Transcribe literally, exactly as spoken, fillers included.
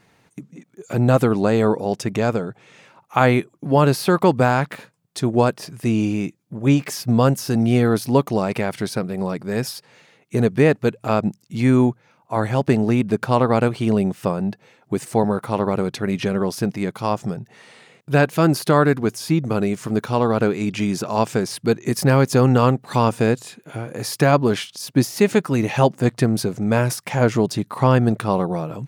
another layer altogether. I want to circle back to what the weeks, months, and years look like after something like this in a bit, but um, you are helping lead the Colorado Healing Fund with former Colorado Attorney General Cynthia Kaufman. That fund started with seed money from the Colorado A G's office, but it's now its own nonprofit, uh, established specifically to help victims of mass casualty crime in Colorado.